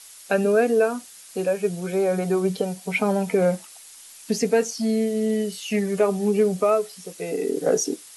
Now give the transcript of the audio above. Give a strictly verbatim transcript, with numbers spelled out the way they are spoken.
à Noël là. Et là, je vais bouger euh, les deux week-ends prochains, donc euh, je sais pas si, si je vais faire bouger ou pas, ou si ça fait assez.